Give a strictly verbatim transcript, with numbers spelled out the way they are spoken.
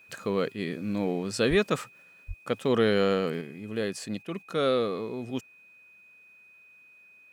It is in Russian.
Ветхого и Нового Заветов, которая является не только в